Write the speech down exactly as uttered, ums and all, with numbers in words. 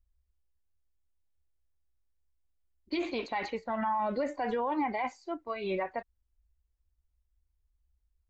Sì, sì, cioè ci sono due stagioni adesso, poi la terza